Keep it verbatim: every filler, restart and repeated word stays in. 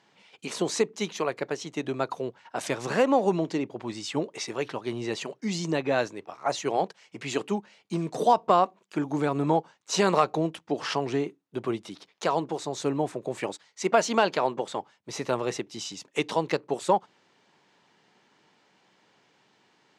Ils sont sceptiques sur la capacité de Macron à faire vraiment remonter les propositions. Et c'est vrai que l'organisation usine à gaz n'est pas rassurante. Et puis surtout, ils ne croient pas que le gouvernement tiendra compte pour changer de politique. quarante pour cent seulement font confiance. C'est pas si mal, quarante pour cent, mais c'est un vrai scepticisme. Et trente-quatre pour cent